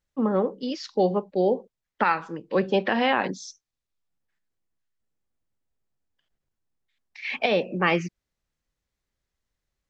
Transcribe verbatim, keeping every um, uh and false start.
Mão e escova por, pasme, oitenta reais. É, mas